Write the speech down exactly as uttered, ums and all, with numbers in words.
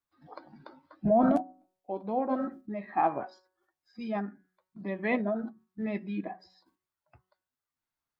Mono odoron ne havas, sian devenon ne diras.